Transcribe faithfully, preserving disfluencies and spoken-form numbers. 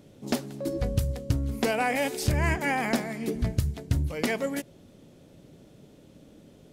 that I had time for every